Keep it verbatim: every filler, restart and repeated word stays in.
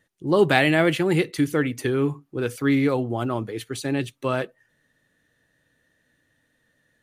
low batting average. He only hit two thirty-two with a three oh one on base percentage, but